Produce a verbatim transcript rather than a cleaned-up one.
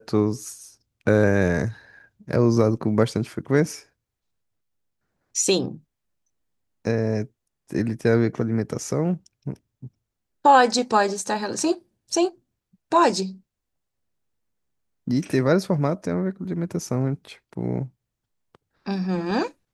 Tu é, é usado com bastante frequência. Sim. É, ele tem a ver com alimentação. Pode, pode estar relacionado. Sim, sim, pode. E tem vários formatos que tem a ver com alimentação. Né? Tipo, Uhum.